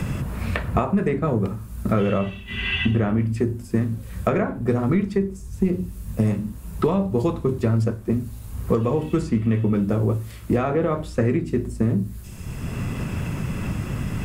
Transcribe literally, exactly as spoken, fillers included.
आपने देखा होगा, अगर आप ग्रामीण क्षेत्र से हैं, अगर आप ग्रामीण क्षेत्र से हैं तो आप बहुत कुछ जान सकते हैं और बहुत कुछ सीखने को मिलता होगा। या अगर आप शहरी क्षेत्र से हैं